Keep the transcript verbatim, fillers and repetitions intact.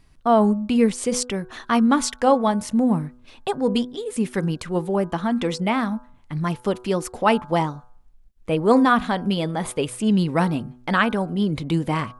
Oh, dear sister, I must go once more. It will be easy for me to avoid the hunters now, and my foot feels quite well. They will not hunt me unless they see me running, and I don't mean to do that.